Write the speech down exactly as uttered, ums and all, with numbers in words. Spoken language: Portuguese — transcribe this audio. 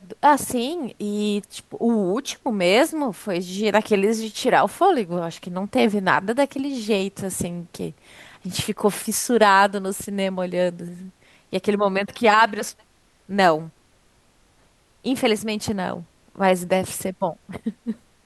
Assim, e tipo, o último mesmo foi de, daqueles de tirar o fôlego. Eu acho que não teve nada daquele jeito, assim, que a gente ficou fissurado no cinema olhando. E aquele momento que abre os... Não, infelizmente não. Mas deve ser bom.